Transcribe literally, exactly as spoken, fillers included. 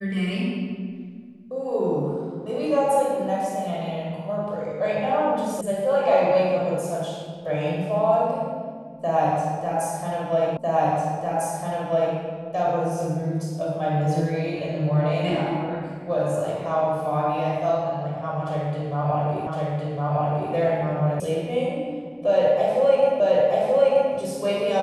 per day? Ooh, maybe that's like the next thing I need to incorporate. Right now, I'm just, I feel like I wake up with such brain fog that that's kind of like that that's kind of like that was the root of my misery in the morning at Yeah. work was like how foggy I felt and like how much I did not want to be, how much I did not want to be there and how I wanted sleeping. But I feel like, but I feel like just waking up